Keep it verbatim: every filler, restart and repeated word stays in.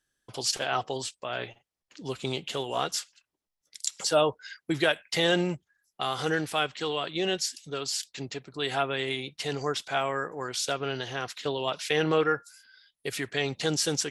apples to apples by looking at kilowatts. So we've got ten uh, one hundred five kilowatt units. Those can typically have a ten horsepower or a seven and a half kilowatt fan motor. If you're paying ten cents a